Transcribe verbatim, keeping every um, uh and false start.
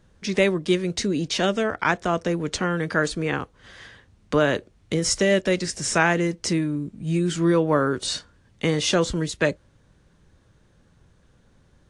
they were giving to each other, I thought they would turn and curse me out. But instead, they just decided to use real words and show some respect.